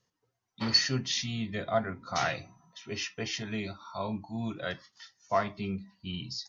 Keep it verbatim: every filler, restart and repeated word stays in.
You should see the other Kai, especially how good at fighting he is.